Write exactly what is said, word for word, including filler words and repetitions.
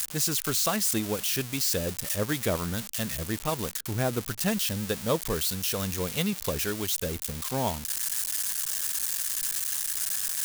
This is precisely what should be said to every government and every public, who have the pretension that no person shall enjoy any pleasure which they think wrong.